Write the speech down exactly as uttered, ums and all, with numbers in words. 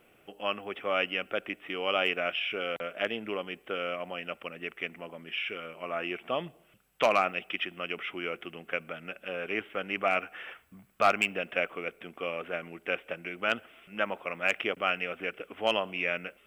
hogyha egy ilyen petíció aláírás elindul, amit a mai napon egyébként magam is aláírtam, talán egy kicsit nagyobb súllyal tudunk ebben részt venni, bár, bár mindent elkövettünk az elmúlt esztendőkben. Nem akarom elkiabálni, azért valamilyen